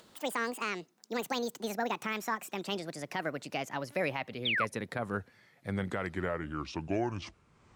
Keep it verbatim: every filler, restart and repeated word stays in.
three songs. Um, you want to explain these, these as well? We got Time Sucks, Them Changes, which is a cover, which you guys, I was very happy to hear you guys did a cover. And then Gotta Get Out of Here. So go ahead and